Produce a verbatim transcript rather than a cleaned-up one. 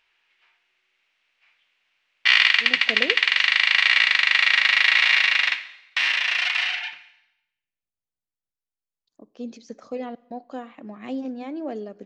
من التلات اوكي، انتي بتدخلي على موقع معين يعني ولا